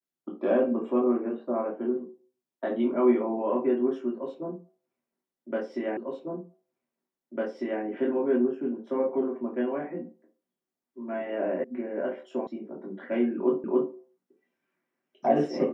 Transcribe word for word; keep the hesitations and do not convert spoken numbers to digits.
كنت قاعد بتفرج لسه على فيلم قديم قوي، هو ابيض واسود اصلا. بس يعني اصلا بس يعني فيلم ابيض واسود متصور كله في مكان واحد. ما ألف وتسعمية وخمسين، فانت متخيل القد القد عارف س... ازاي؟